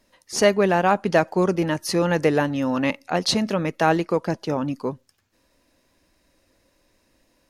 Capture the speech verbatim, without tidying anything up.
Segue la rapida coordinazione dell'anione al centro metallico cationico.